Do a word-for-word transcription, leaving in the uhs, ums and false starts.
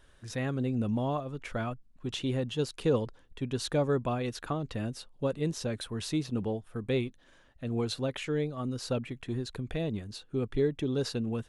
examining the maw of a trout which he had just killed to discover by its contents what insects were seasonable for bait, and was lecturing on the subject to his companions, who appeared to listen with